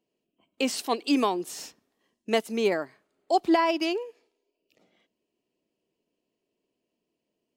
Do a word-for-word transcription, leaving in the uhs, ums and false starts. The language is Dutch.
is van iemand met meer opleiding